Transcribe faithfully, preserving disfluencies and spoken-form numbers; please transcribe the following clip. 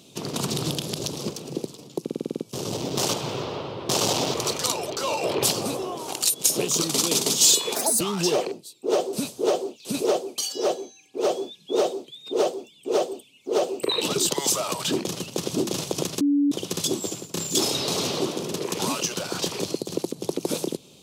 Mission wins. Team wins. Let's move out. Roger that.